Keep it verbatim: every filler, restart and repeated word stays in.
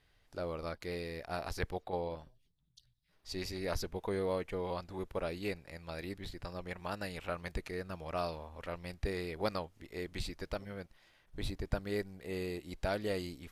La verdad que a- hace poco, sí, sí, hace poco yo, yo anduve por ahí en, en Madrid visitando a mi hermana y realmente quedé enamorado. Realmente, bueno, vi- eh, visité también, visité también eh, Italia y, y